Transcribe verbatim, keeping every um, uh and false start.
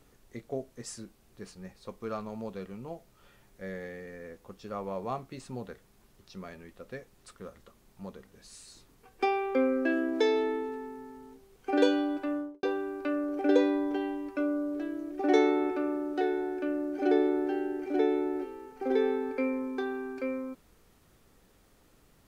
エコ エス ですね。ソプラノモデルの、えー、こちらはワンピースモデル、いちまいの板で作られたモデルです。